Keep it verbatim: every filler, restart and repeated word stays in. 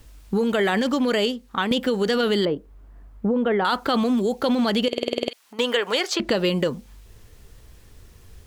உங்கள் அணுகுமுறை அணிக்கு உதவவில்லை. உங்கள் ஆக்கமும் ஊக்கமும் அதிக நீங்கள் முயற்சிக்க வேண்டும்.